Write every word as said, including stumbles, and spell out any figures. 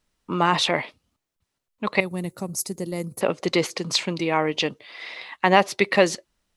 matter, okay, when it comes to the length of the distance from the origin. And that's because